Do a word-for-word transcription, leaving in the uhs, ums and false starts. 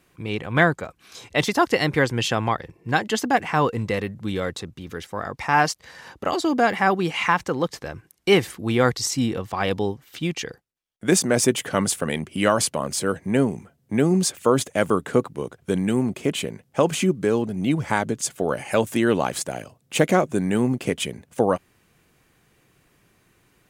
Made America. And she talked to N P R's Michelle Martin, not just about how indebted we are to beavers for our past, but also about how we have to look to them if we are to see a viable future. This message comes from N P R sponsor Noom. Noom's first ever cookbook, The Noom Kitchen, helps you build new habits for a healthier lifestyle. Check out The Noom Kitchen for a